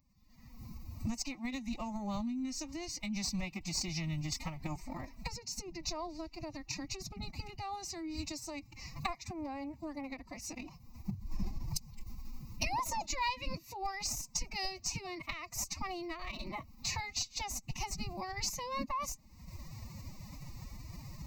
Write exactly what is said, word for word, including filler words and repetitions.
Let's get rid of the overwhelmingness of this and just make a decision and just kind of go for it. As I say, did y'all look at other churches when you came to Dallas, or were you just like, Acts twenty-nine, we're going to go to Christ City? It was a driving force to go to an Acts twenty-nine church just because we were so impressed